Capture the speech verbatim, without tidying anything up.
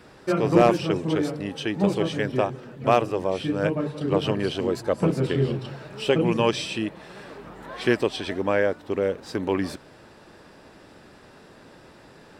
Zawsze uczestniczy i to są święta bardzo ważne dla żołnierzy Wojska Polskiego. W szczególności święto trzeciego maja, które symbolizuje